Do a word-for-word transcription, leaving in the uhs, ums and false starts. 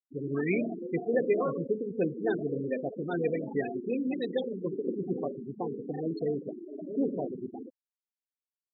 que puede pegar a nosotros el plan de la más de veinte años. ¿Quién viene ya con vosotros sus participantes? Como dice ella, sus participantes.